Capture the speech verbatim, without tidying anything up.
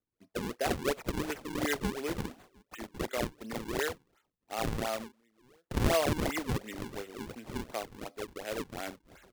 And with that, what's the New Year's resolution? To kick off the new year. Um, um, well, I'm going to use New Year's resolutions. We talked about this ahead of time.